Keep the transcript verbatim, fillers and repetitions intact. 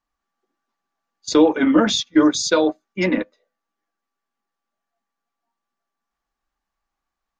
So immerse yourself in it.